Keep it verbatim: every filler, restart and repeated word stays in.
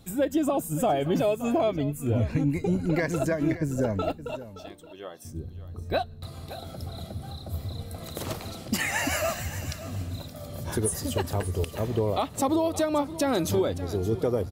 是在介绍食材，没想到这是他的名字啊！应应应该是这样，应该是这样，应该是这样。现在煮个就来吃，哥。这个尺寸差不多，差不多了啊，差不多这样吗？这样很粗哎。不是，我说掉在。